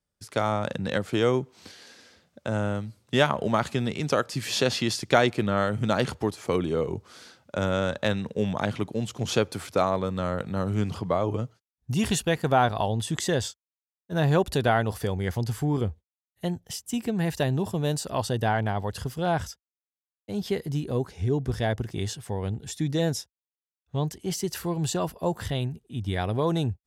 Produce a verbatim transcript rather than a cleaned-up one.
K en de R V O. Uh, ja, om eigenlijk in een interactieve sessie eens te kijken naar hun eigen portfolio. Uh, en om eigenlijk ons concept te vertalen naar, naar hun gebouwen. Die gesprekken waren al een succes. En hij hoopt er daar nog veel meer van te voeren. En stiekem heeft hij nog een wens als hij daarnaar wordt gevraagd. Eentje die ook heel begrijpelijk is voor een student. Want is dit voor hemzelf ook geen ideale woning?